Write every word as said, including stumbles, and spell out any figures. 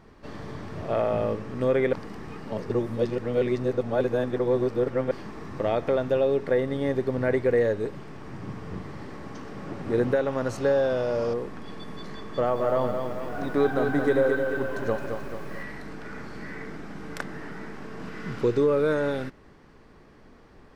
ನೂರು ಕಿಲೋ ஒரு மயிலிட்டு வேலை கிஞ்சது மாலை தான் கிட்ட போக தூரம் ப்ராக்கள் அந்த அளவு ட்ரைனிங்கே இதுக்கு முன்னாடி கிடையாது. இருந்தாலும் மனசில் ப்ரா வரோம் இது ஒரு நம்பிக்கையில் விட்டுட்டோம். பொதுவாக